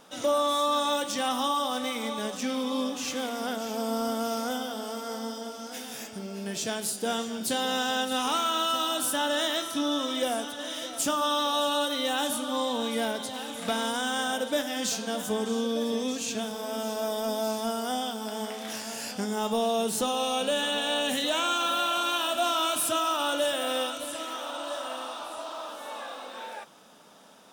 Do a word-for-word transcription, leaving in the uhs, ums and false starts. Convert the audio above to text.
با جهانی نجوشم، نشستم تنها سر کویت، چاری از مویت بر بهش نفروشم. ابا صالح یا